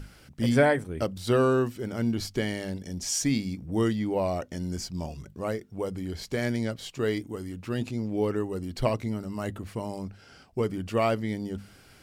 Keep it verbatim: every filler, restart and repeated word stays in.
Be, exactly. Observe and understand and see where you are in this moment, right? Whether you're standing up straight, whether you're drinking water, whether you're talking on a microphone, whether you're driving in your